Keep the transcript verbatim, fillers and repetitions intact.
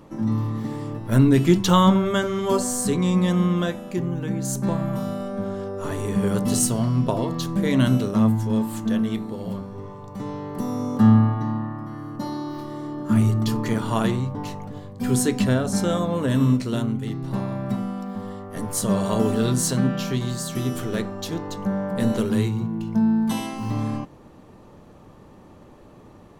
When the guitar man was singing in McKinley's bar, I heard the song about pain and love of Danny Boy. I took a hike to the castle in Glenvie Park and saw how hills and trees reflected in the lake.